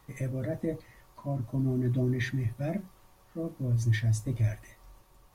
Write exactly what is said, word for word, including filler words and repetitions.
عبارت کارکنان دانش محور را بازنشسته کرده